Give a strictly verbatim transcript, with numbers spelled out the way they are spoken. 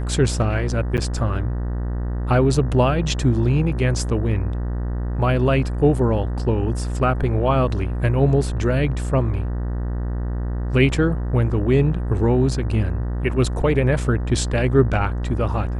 exercise at this time, I was obliged to lean against the wind, my light overall clothes flapping wildly and almost dragged from me. Later, when the wind rose again, it was quite an effort to stagger back to the hut